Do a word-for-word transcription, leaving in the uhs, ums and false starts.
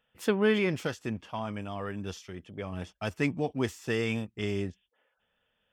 It's a really interesting time in our industry, to be honest. I think what we're seeing is